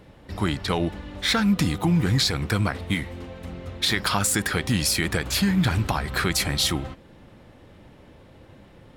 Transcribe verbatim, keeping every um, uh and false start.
贵州山地公园省的美玉，是喀斯特地学的天然百科全书。